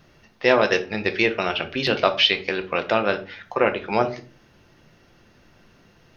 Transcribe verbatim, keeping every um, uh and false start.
teavad, et nende piirkonnas on piisavalt lapsi, kellel pole talvel korralikku mantlit